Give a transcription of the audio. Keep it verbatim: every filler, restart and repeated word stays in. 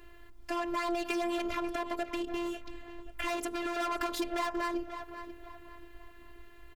ก่อนหน้านี้ก็ยังเห็นทำตัวปกติดีใครจะไม่รู้แล้วว่าเขาคิดแบบนั้น